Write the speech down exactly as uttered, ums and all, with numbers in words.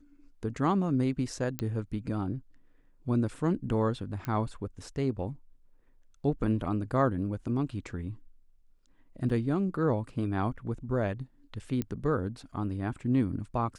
The drama may be said to have begun when the front doors of the house with the stable opened on the garden with the monkey tree, and a young girl came out with bread to feed the birds on the afternoon of Boxing.